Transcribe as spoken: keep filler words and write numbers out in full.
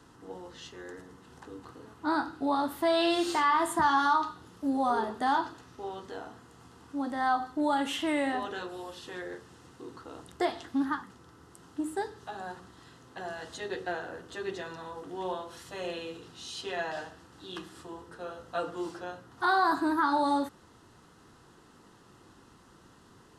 我学功课。嗯，我非打扫我的。我的。我的卧室。我的卧室功课。对，很好。意思？呃，呃，这个呃这个节目我非写一副课呃补课。嗯，很好，我。